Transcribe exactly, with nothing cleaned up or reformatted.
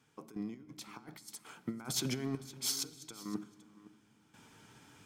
about the new text messaging system